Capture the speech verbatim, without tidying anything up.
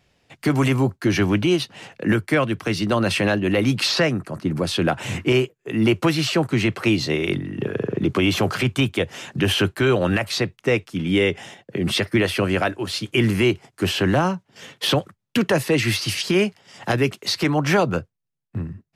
Que voulez-vous que je vous dise? Le cœur du président national de la Ligue saigne quand il voit cela. Et les positions que j'ai prises et le, les positions critiques de ce qu'on acceptait qu'il y ait une circulation virale aussi élevée que cela sont tout à fait justifiées avec ce qui est mon job. Mmh.